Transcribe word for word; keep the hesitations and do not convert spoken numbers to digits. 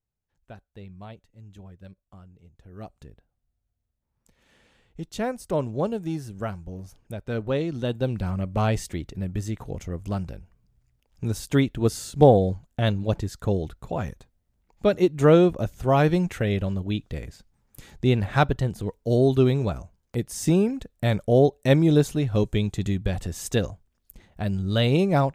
that they might enjoy them uninterrupted. It chanced on one of these rambles that their way led them down a by-street in a busy quarter of London. The street was small and what is called quiet, but it drove a thriving trade on the weekdays. The inhabitants were all doing well, it seemed, and all emulously hoping to do better still, and laying out